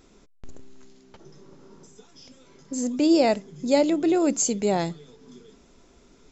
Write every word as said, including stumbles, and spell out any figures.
сбер я люблю тебя